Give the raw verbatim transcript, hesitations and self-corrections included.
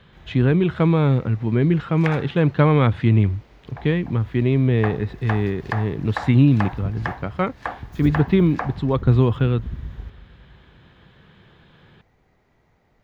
שירי מלחמה, אלבומי מלחמה, יש להם כמה מאפיינים, אוקיי? מאפיינים אה, אה, אה, נושאיים נקרא לזה ככה, שמתבטאים בצורה כזו או אחרת